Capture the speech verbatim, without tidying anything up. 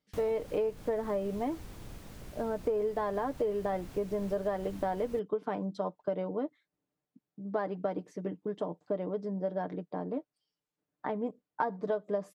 फिर एक कढ़ाई में तेल डाला, तेल डाल के जिंजर गार्लिक डाले, बिल्कुल फाइन चॉप करे हुए, बारीक बारीक से बिल्कुल चॉप करे हुए जिंजर गार्लिक डाले, आई मीन अदरक लहसुन